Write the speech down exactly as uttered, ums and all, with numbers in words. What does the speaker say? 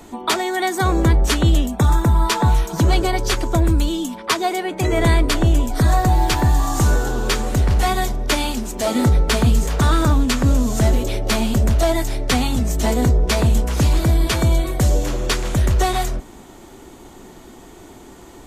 Only when it's on my team. Oh. You ain't gotta check up on me. I got everything that I need. Oh. Better things, better things on you. Everything, better things, better things. Yeah. Better.